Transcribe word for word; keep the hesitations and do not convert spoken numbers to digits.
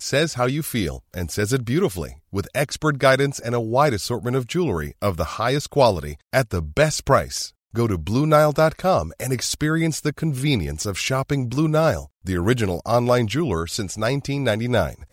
says how you feel and says it beautifully with expert guidance and a wide assortment of jewelry of the highest quality at the best price. Go to Blue Nile dot com and experience the convenience of shopping Blue Nile, the original online jeweler since nineteen ninety-nine.